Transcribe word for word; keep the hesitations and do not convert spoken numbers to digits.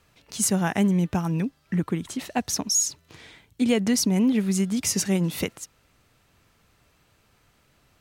qui sera animé par nous, le collectif Absence. Il y a deux semaines, je vous ai dit que ce serait une fête.